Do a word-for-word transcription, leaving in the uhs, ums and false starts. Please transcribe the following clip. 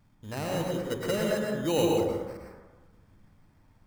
Now it is the turn of your turn.